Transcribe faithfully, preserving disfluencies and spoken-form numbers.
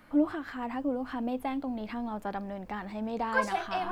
คุณลูกค้าคะถ้าคุณลูกค้าไม่แจ้งตรงนี้ทางเราจะดำเนินการให้ไม่ได้นะคะ